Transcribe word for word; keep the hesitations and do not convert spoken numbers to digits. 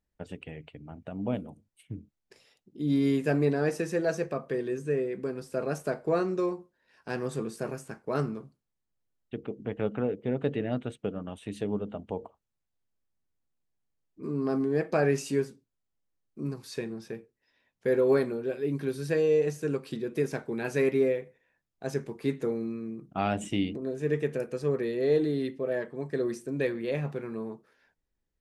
Parece que, que man tan bueno. Y también a veces él hace papeles de, bueno, ¿estar hasta cuándo? Ah, no, solo estar hasta cuándo. Yo cre- creo, creo, creo que tiene otros, pero no estoy seguro tampoco. Mm, A mí me pareció, no sé, no sé. Pero bueno, ya- incluso ese, este loquillo te sacó una serie hace poquito, un, Ah, sí. una serie que trata sobre él y por allá como que lo visten de vieja, pero no.